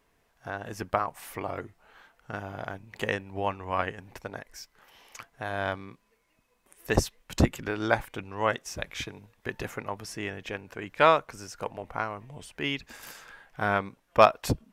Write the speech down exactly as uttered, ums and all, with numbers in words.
uh, is about flow uh, and getting one right into the next. Um, this particular left and right section, a bit different obviously in a Gen three car because it's got more power and more speed, um, but